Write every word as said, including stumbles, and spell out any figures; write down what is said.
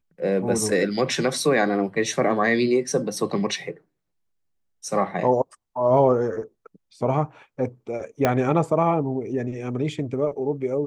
آه، بس قولوا. الماتش نفسه يعني انا ما كانش فارقه معايا مين يكسب، بس هو كان ماتش حلو صراحه يعني. هو هو صراحة، يعني أنا صراحة يعني أنا ماليش انتباه أوروبي